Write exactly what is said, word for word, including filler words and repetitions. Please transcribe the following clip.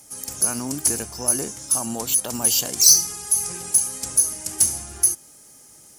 कानून के रखवाले खामोश तमाशाई।